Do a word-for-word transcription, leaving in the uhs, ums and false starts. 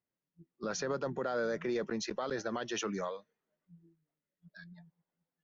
La seva temporada de cria principal és de maig a juliol.